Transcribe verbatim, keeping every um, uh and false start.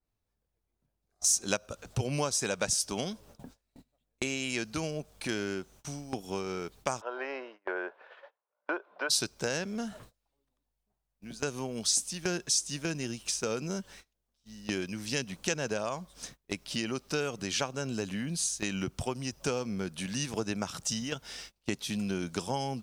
La, pour moi, c'est la baston. Et donc, euh, pour euh, parler euh, de, de ce thème, nous avons Steven, Steven Erikson, qui euh, nous vient du Canada et qui est l'auteur des Jardins de la Lune. C'est le premier tome du Livre des Martyrs, qui est une grande